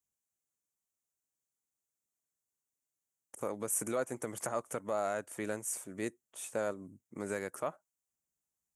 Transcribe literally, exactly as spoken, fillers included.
طب بس دلوقتي انت مرتاح اكتر بقى قاعد فريلانس في البيت تشتغل بمزاجك، صح؟